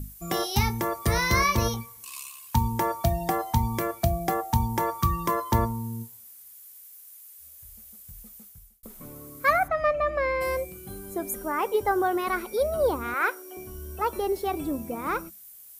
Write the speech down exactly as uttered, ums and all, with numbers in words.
Subscribe di tombol merah ini ya. Like dan share juga